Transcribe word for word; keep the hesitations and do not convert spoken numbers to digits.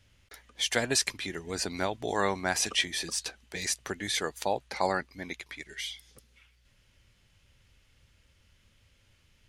Stratus Computer was a Marlborough, Massachusetts-based producer of fault-tolerant minicomputers.